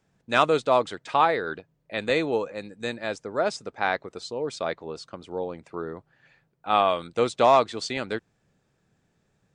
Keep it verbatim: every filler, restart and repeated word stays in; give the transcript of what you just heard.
Now those dogs are tired, and they will, and then as the rest of the pack with the slower cyclist comes rolling through, um, those dogs, you'll see them, they're